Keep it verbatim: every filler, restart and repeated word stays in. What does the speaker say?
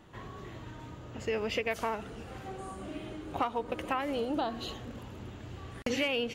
Assim, eu vou chegar com a, com a roupa que tá ali embaixo. Gente,